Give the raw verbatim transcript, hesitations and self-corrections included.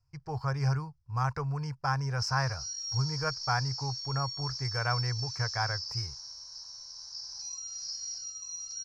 यी पोखरीहरू माटोमुनि पानी रसाएर भूमिगत पानीको पुनःपूर्ति गराउने मुख्य कारक थिए।